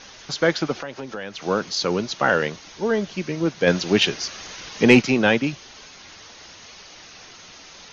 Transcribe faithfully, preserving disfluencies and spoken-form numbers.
Prospects of the Franklin grants weren't so inspiring or in keeping with Ben's wishes. In eighteen ninety,